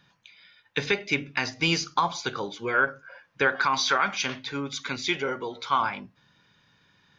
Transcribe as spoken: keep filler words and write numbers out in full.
Effective as these obstacles were, their construction took considerable time.